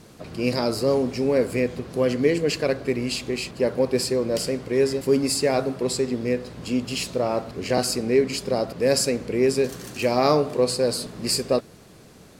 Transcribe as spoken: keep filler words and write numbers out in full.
que, em razão de um evento com as mesmas características que aconteceu nessa empresa, foi iniciado um procedimento de distrato. Eu já assinei o distrato dessa empresa, já há um processo licitatório.